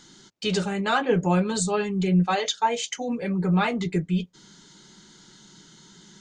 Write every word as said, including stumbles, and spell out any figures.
Die drei Nadelbäume sollen den Waldreichtum im Gemeindegebiet